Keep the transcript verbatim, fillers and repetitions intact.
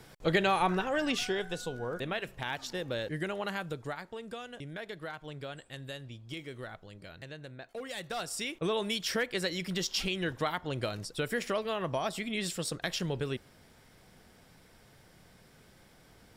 Okay, no, I'm not really sure if this will work. They might have patched it, but you're gonna want to have the grappling gun, the mega grappling gun, and then the giga grappling gun, and then the me oh yeah, it does. See, a little neat trick is that you can just chain your grappling guns. So if you're struggling on a boss, you can use it for some extra mobility.